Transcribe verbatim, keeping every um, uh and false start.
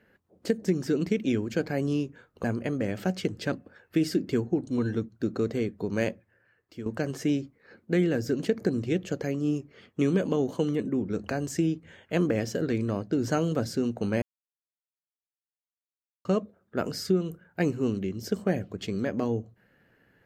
Chất dinh dưỡng thiết yếu cho thai nhi làm em bé phát triển chậm vì sự thiếu hụt nguồn lực từ cơ thể của mẹ. Thiếu canxi. Đây là dưỡng chất cần thiết cho thai nhi. Nếu mẹ bầu không nhận đủ lượng canxi, em bé sẽ lấy nó từ răng và xương của mẹ. Khớp, loãng xương ảnh hưởng đến sức khỏe của chính mẹ bầu.